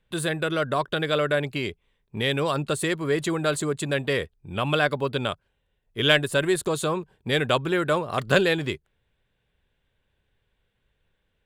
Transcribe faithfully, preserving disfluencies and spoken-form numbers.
Health సెంటర్లో డాక్టర్ని కలవడానికి నేను అంతసేపు వేచి ఉండాల్సి వచ్చిందంటే నమ్మలేకపోతున్నా! ఇలాంటి సర్వీస్ కోసం నేను డబ్బులివ్వడం అర్థంలేనిది.